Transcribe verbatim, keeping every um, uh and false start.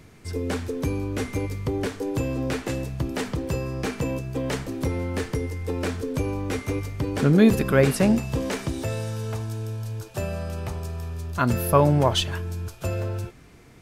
Remove the grating and foam washer.